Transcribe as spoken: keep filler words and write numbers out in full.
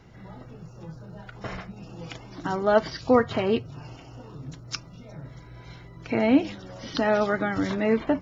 I love score tape. Okay, so we're going to remove the